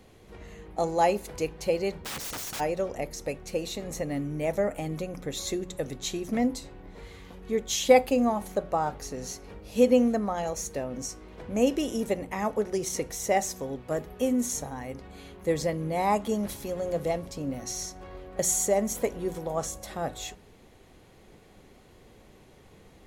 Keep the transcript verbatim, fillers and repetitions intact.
A life dictated by societal expectations and a never-ending pursuit of achievement? You're checking off the boxes, hitting the milestones, maybe even outwardly successful, but inside there's a nagging feeling of emptiness, a sense that you've lost touch.